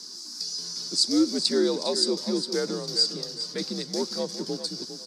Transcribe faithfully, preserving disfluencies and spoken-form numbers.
The smooth material also feels better on the skin, making it more comfortable to the